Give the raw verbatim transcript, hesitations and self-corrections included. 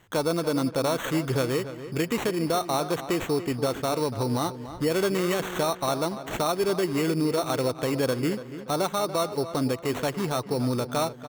ಕದನದ ನಂತರ ಶೀಘ್ರವೇ ಬ್ರಿಟಿಷರಿಂದ ಆಗಷ್ಟೇ ಸೋತಿದ್ದ ಸಾರ್ವಭೌಮ ಎರಡನೆಯ ಶಾ ಆಲಂ ಸಾವಿರದ ಏಳುನೂರ ಅರವತ್ತೈದರಲ್ಲಿ ಅಲಹಾಬಾದ್ ಒಪ್ಪಂದಕ್ಕೆ ಸಹಿ ಹಾಕುವ ಮೂಲಕ